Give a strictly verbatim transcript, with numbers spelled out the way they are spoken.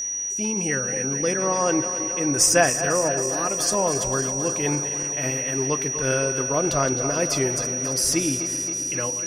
theme here, and later on in the set there are a lot of songs where you look in and, and look at the the run times on iTunes and you'll see, you know,